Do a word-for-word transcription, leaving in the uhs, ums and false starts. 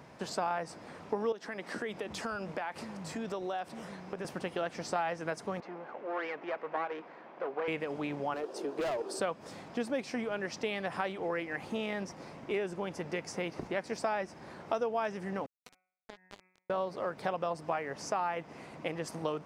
exercise, we're really trying to create that turn back to the left with this particular exercise, and that's going to orient the upper body the way that we want it to go. So just make sure you understand that how you orient your hands is going to dictate the exercise. Otherwise, if you're no bells or kettlebells by your side and just load